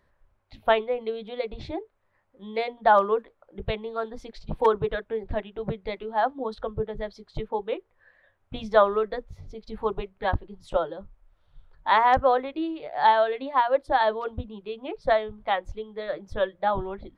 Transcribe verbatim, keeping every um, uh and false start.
find the individual edition, and then download depending on the sixty-four bit or thirty-two bit that you have. Most computers have sixty-four bit. Please download the sixty-four bit graphic installer. I have already I already have it, so I won't be needing it, so I am cancelling the install download